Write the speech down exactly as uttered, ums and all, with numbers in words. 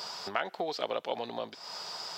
Mankos, aber da brauchen wir nur mal ein bisschen